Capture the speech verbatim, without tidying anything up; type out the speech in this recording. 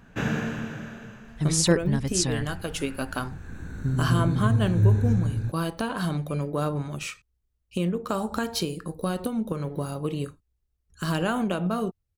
I'm certain of it, sir. Ahamhana ngogumwe kwata ahamkono gwa bumosho. Hinduka ho kake okwata omukono gwa buryo. Aha round about